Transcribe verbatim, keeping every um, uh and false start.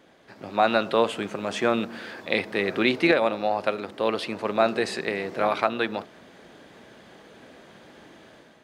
Nos mandan toda su información este, turística y bueno, vamos a estar los, todos los informantes eh, trabajando y mostrando.